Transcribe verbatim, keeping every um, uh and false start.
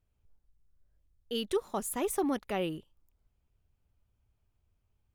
এইটো সঁচাই চমৎকাৰী!